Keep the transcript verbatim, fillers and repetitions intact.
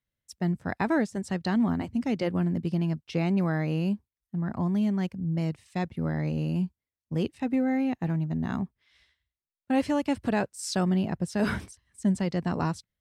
it's been forever since I've done one. I think I did one in the beginning of January, and we're only in like mid-February, late February. I don't even know. But I feel like I've put out so many episodes since I did that last.